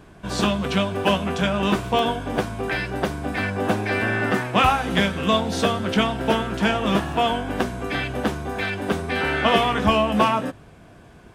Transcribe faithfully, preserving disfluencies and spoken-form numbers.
Some jump on the telephone. When I get lonesome, I jump on the telephone. I wanna call my